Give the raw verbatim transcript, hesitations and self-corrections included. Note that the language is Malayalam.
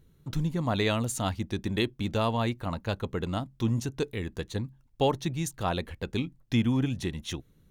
ആധുനിക മലയാള സാഹിത്യത്തിന്റെ പിതാവായി കണക്കാക്കപ്പെടുന്ന തുഞ്ചത്ത് എഴുത്തച്ഛൻ പോർച്ചുഗീസ് കാലഘട്ടത്തിൽ തിരൂരിൽ ജനിച്ചു.